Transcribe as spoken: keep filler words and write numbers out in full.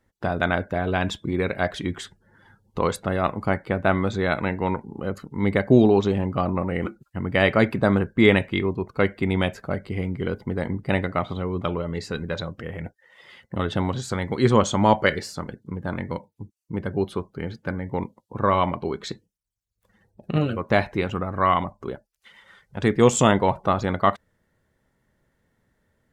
täältä näyttää Landspeeder X yksitoista ja kaikkia tämmöisiä, niin kun, että mikä kuuluu siihen kanoniin ja mikä ei. Kaikki tämmöiset pienetkin jutut, kaikki nimet, kaikki henkilöt, miten, kenen kanssa se on jutellut ja missä, mitä se on tehnyt. Ne oli semmoisissa niin kuin isoissa mapeissa, mitä, niin kuin, mitä kutsuttiin sitten niin kuin raamatuiksi. Mm. Niin kuin tähtien sodan raamattuja. Ja sitten jossain kohtaa siinä kaksi